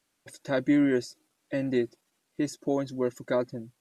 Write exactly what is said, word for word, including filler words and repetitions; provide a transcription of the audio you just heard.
Of Tiberius ended, his points were forgotten.